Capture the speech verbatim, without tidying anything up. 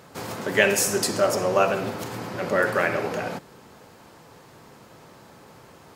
Again, this is the two thousand eleven Empire Grind Double Pad.